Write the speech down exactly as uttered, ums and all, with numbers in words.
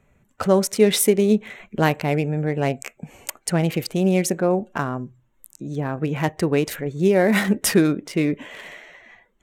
close to your city. Like I remember like twenty, fifteen years ago, um, yeah, we had to wait for a year to to